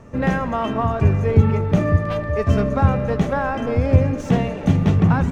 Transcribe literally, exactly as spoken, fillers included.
Now my heart is aching. It's about to drive me insane.